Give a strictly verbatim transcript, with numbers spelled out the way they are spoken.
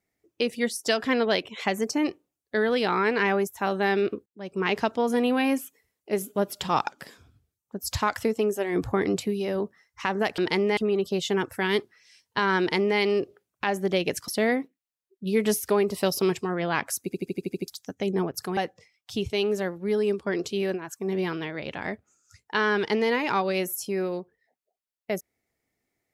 if you're still kind of like hesitant early on, I always tell them, like my couples anyways, is let's talk. Let's talk through things that are important to you. Have that and then communication up front. Um, and then as the day gets closer, you're just going to feel so much more relaxed that they know what's going on. But key things are really important to you, and that's going to be on their radar. Um, and then I always, too, as